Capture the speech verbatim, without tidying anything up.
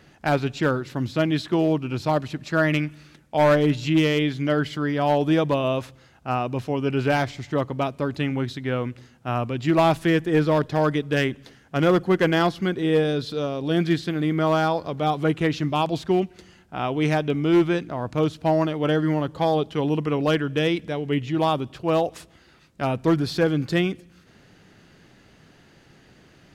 as a church, from Sunday school to discipleship training, R As, G As, nursery, all the above, uh, before the disaster struck about thirteen weeks ago. Uh, but July fifth is our target date. Another quick announcement is uh, Lindsay sent an email out about Vacation Bible School. Uh, we had to move it or postpone it, whatever you want to call it, to a little bit of a later date. That will be July the twelfth uh, through the seventeenth.